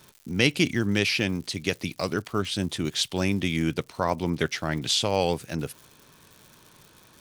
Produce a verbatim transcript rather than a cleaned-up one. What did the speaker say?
make it your mission to get the other person to explain to you the problem they're trying to solve and the